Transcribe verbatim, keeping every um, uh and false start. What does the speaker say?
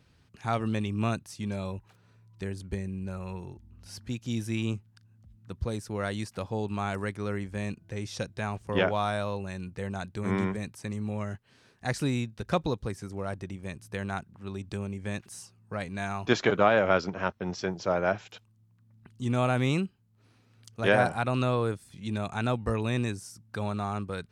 however many months, you know, there's been no speakeasy. The place where I used to hold my regular event, they shut down for yeah. a while, and they're not doing mm. events anymore. Actually, the couple of places where I did events, they're not really doing events right now. Disco Dio hasn't happened since I left. You know what I mean? Like, yeah. I, I don't know if, you know, I know Berlin is going on, but